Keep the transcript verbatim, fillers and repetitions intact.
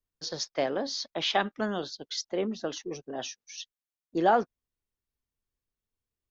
Les esteles eixamplen els extrems dels seus braços i l'altre